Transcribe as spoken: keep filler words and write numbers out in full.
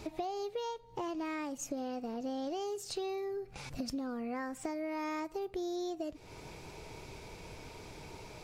favorite, and I swear that it is true. There's nowhere else I'd rather be than